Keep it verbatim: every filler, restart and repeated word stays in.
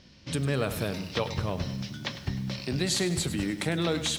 demille f m dot com. In this interview, Ken Loach